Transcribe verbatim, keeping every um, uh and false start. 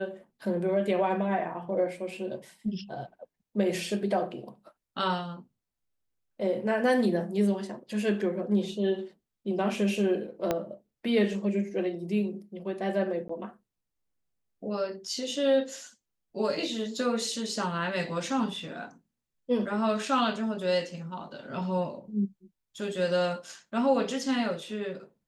可能比如说点外卖啊，或者说是呃美食比较多。啊。哎，那那你呢？你怎么想？就是比如说你是你当时是呃毕业之后就觉得一定你会待在美国吗？我其实我一直就是想来美国上学，嗯然后上了之后觉得也挺好的，然后嗯就觉得，然后我之前有去